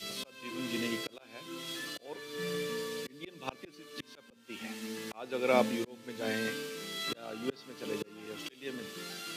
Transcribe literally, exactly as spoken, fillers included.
जीवन जीने की कला है और इंडियन भारतीय शिक्षा पद्धति है। आज अगर आप यूरोप में जाएं या यूएस में चले जाइए, ऑस्ट्रेलिया में